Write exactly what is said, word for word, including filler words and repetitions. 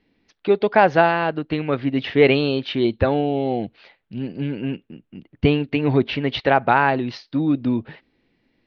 Porque eu tô casado, tenho uma vida diferente, então n- n- n- tenho, tenho rotina de trabalho, estudo.